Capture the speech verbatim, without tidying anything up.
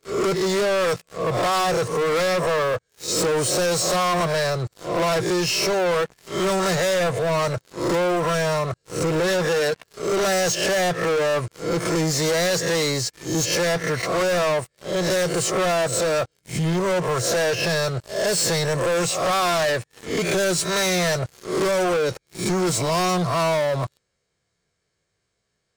the earth abideth forever. So says Solomon, life is short, you only have one go round to live it. The last chapter of Ecclesiastes is chapter twelve, and that describes a funeral procession as seen in verse five, because man goeth to his long home,